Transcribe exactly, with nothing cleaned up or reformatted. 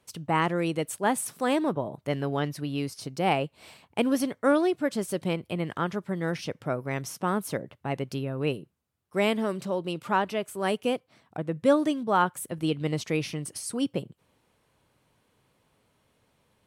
battery that's less flammable than the ones we use today, and was an early participant in an entrepreneurship program sponsored by the D O E. Granholm told me projects like it are the building blocks of the administration's sweeping